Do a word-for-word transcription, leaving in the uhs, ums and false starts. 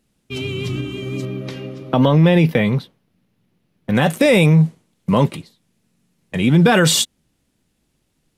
Among many things. And that thing, monkeys. And even better,